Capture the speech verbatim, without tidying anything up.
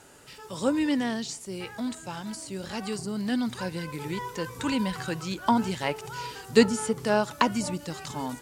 Remue-ménage, c'est Ondes Femmes sur Radio Zone quatre-vingt-treize virgule huit tous les mercredis en direct de dix-sept heures à dix-huit heures trente.